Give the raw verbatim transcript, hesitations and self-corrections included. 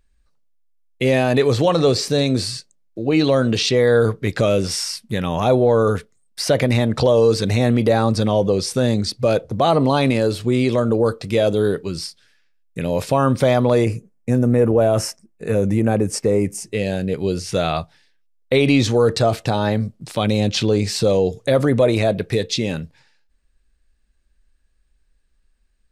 And it was one of those things we learned to share because, you know, I wore secondhand clothes and hand-me-downs and all those things. But the bottom line is we learned to work together. It was, you know, a farm family in the Midwest, uh, the United States. And it was, uh, eighties were a tough time financially. So everybody had to pitch in.